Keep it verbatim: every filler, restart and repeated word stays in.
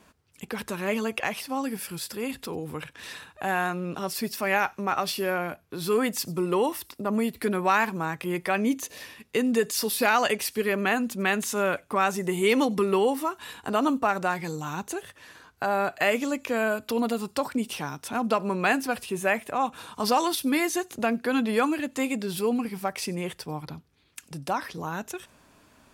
Ik werd daar eigenlijk echt wel gefrustreerd over. En had zoiets van, ja, maar als je zoiets belooft, dan moet je het kunnen waarmaken. Je kan niet in dit sociale experiment mensen quasi de hemel beloven en dan een paar dagen later uh, eigenlijk uh, tonen dat het toch niet gaat. Hè. Op dat moment werd gezegd, oh, als alles meezit, dan kunnen de jongeren tegen de zomer gevaccineerd worden. De dag later